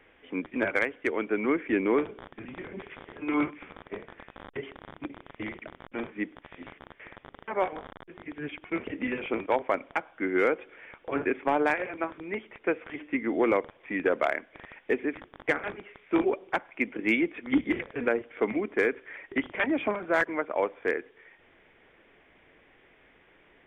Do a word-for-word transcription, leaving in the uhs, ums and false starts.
Ich erreiche dir unter null vier null sieben vier null siebzig. Aber auch diese Sprüche, die da schon drauf waren, abgehört und es war leider noch nicht das richtige Urlaubsziel dabei. Es ist gar nicht so abgedreht, wie ihr vielleicht vermutet. Ich kann ja schon mal sagen, was ausfällt.